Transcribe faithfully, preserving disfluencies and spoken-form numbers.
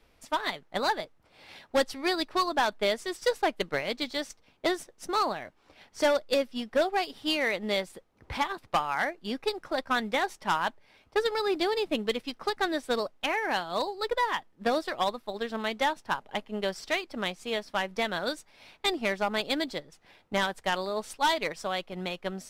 It's five. I love it. What's really cool about this is just like the bridge, it just is smaller. So if you go right here in this path bar, you can click on desktop. It doesn't really do anything, but if you click on this little arrow, look at that. Those are all the folders on my desktop. I can go straight to my C S five demos, and here's all my images. Now it's got a little slider so I can make them